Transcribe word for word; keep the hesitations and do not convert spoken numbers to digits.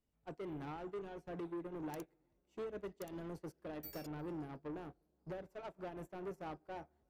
ਅਤੇ ਨਾਲ ਦੀ ਨਾਲ ਸਾਡੀ ਵੀਡੀਓ ਨੂੰ ਲਾਈਕ, ਸ਼ੇਅਰ ਅਤੇ ਚੈਨਲ ਨੂੰ ਸਬਸਕ੍ਰਾਈਬ ਕਰਨਾ ਵੀ ਨਾ ਭੁੱਲਣਾ। दरअसल अफगानिस्तान के साबका